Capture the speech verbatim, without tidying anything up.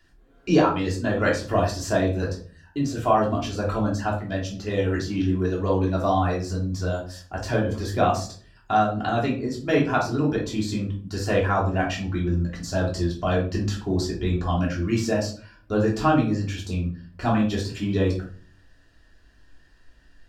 Yeah, I mean, it's no great surprise to say that insofar as much as our comments have been mentioned here, it's usually with a rolling of eyes and uh, a tone of disgust. Um, and I think it's maybe perhaps a little bit too soon to say how the reaction will be within the Conservatives by dint, of course, it being parliamentary recess. But the timing is interesting, coming just a few days